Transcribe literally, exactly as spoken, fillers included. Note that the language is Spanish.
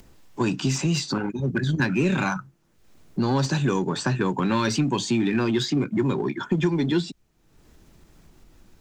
Uy, ¿qué es esto, amigo? Pero es una guerra. No, estás loco, estás loco. No, es imposible. No, yo sí me, yo me voy. Yo, me, yo sí.